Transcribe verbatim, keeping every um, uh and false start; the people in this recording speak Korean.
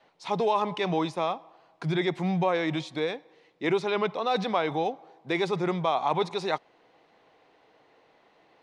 사도와 함께 모이사 그들에게 분부하여 이르시되 예루살렘을 떠나지 말고 내게서 들은 바 아버지께서 약